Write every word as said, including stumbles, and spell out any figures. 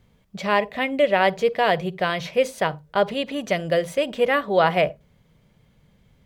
झारखंड राज्य का अधिकांश हिस्सा अभी भी जंगल से घिरा हुआ है।